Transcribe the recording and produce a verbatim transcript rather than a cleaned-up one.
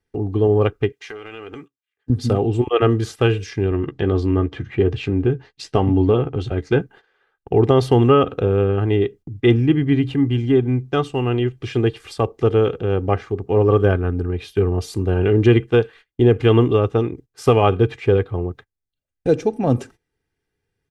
Uygulama olarak pek bir şey öğrenemedim. Hı hı. Mesela uzun dönem bir staj düşünüyorum en azından Türkiye'de şimdi. İstanbul'da özellikle. Oradan sonra e, hani belli bir birikim bilgi edindikten sonra hani yurt dışındaki fırsatları e, başvurup oralara değerlendirmek istiyorum aslında. Yani öncelikle yine planım zaten kısa vadede Türkiye'de kalmak. Ya çok mantıklı.